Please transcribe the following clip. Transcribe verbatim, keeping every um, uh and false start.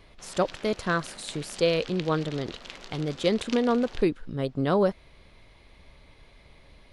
stopped their tasks to stare in wonderment, and the gentleman on the poop made no effort